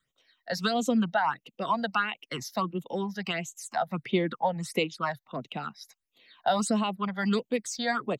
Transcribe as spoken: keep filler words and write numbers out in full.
as well as on the back. But on the back, it's filled with all of the guests that have appeared on the Stage Left podcast. I also have one of our notebooks here, which